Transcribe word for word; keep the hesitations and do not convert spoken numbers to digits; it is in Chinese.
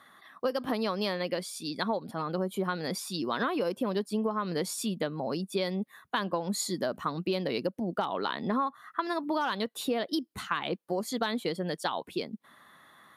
我有一个朋友念的那个系，然后我们常常都会去他们的系玩，然后有一天我就经过他们的系的某一间办公室的旁边的有一个布告栏，然后他们那个布告栏就贴了一排博士班学生的照片，